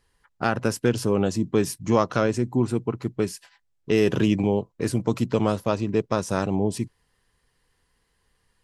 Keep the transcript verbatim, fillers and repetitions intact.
a hartas personas y pues yo acabé ese curso porque pues el ritmo es un poquito más fácil de pasar, música